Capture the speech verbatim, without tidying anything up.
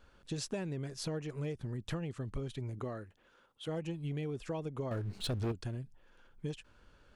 Just then they met Sergeant Latham returning from posting the guard. "Sergeant, you may withdraw the guard," said the lieutenant. "Mister